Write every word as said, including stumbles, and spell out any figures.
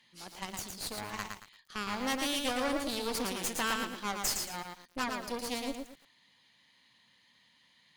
我们谈情说爱。好，那第一个问题，我想也是大家很好奇哦。那我就先